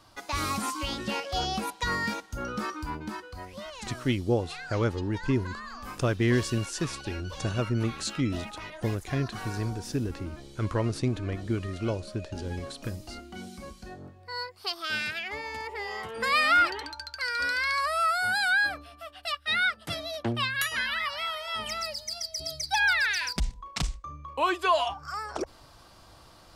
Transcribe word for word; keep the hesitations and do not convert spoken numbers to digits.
The stranger is gone. The decree was, however, repealed, Tiberius insisting to have him excused on account of his imbecility and promising to make good his loss at his own expense.